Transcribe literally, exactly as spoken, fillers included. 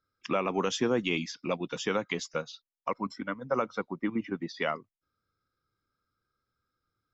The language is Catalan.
l'elaboració de lleis, la votació d'aquestes, el funcionament de l'executiu i judicial.